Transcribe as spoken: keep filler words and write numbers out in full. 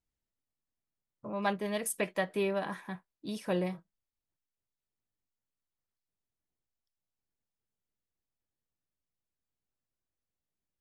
Como mantener expectativa. Ajá. Híjole.